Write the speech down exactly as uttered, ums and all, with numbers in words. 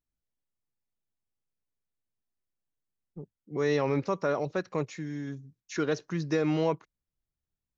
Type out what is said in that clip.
Oui, en même temps, t'as, en fait, quand tu, tu restes plus d'un mois